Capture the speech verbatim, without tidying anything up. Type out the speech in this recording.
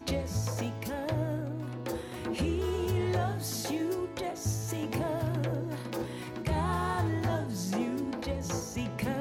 Jessica, he loves you, Jessica. God loves you, Jessica.